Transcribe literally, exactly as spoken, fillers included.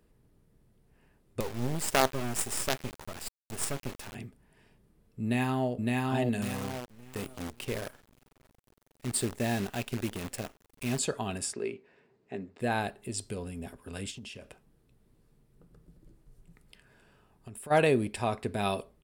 But when we stop and ask the second question, the second time, now, now I know now, that you care. And so then I can begin to answer honestly, and that is building that relationship. On Friday, we talked about